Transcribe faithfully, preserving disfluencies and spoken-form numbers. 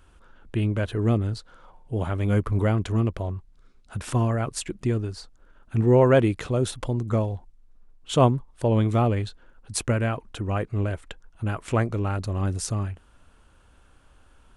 being better runners, or having open ground to run upon, had far outstripped the others, and were already close upon the goal. Some, following valleys, had spread out to right and left, and outflanked the lads on either side.